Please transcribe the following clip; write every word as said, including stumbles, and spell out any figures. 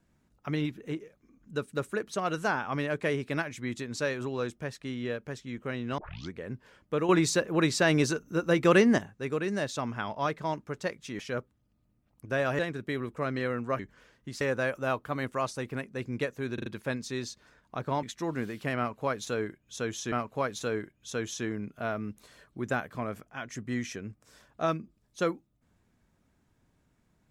I mean, he, he, the the flip side of that, I mean, okay, he can attribute it and say it was all those pesky uh, pesky Ukrainian arms again, but all he's what he's saying is that, that they got in there. They got in there somehow. I can't protect you. They are saying to the people of Crimea and Russia, he said they they are coming for us. They can they can get through the defences. I can't. Extraordinary that it came out quite so so soon. Out quite so so soon um, with that kind of attribution. Um, so.